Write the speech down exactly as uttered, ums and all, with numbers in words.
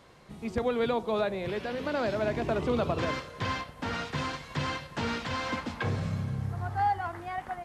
Y se vuelve loco Daniel. ¿eh? También van a ver, a ver, acá está la segunda parte.